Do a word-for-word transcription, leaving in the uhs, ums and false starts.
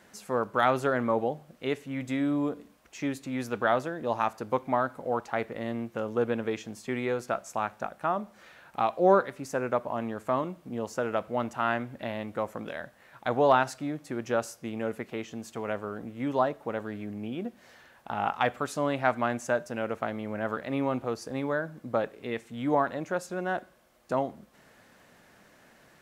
For browser and mobile, if you do choose to use the browser, you'll have to bookmark or type in the libinnovationstudios dot slack dot com. Uh, or if you set it up on your phone, you'll set it up one time and go from there. I will ask you to adjust the notifications to whatever you like, whatever you need. Uh, I personally have mine set to notify me whenever anyone posts anywhere, but if you aren't interested in that, don't